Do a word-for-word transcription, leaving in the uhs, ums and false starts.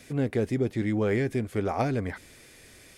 كاتبة روايات في العالم